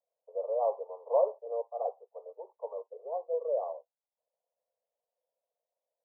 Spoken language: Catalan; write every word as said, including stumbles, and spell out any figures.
de Real de Montroi en el paratge conegut com el Penyal del Real.